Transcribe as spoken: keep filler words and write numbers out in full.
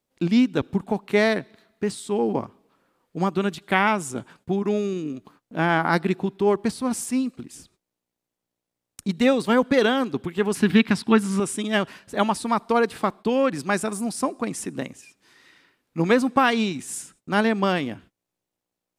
lida por qualquer pessoa. Uma dona de casa, por um ah, agricultor, pessoas simples. E Deus vai operando, porque você vê que as coisas assim, é, é uma somatória de fatores, mas elas não são coincidências. No mesmo país, na Alemanha,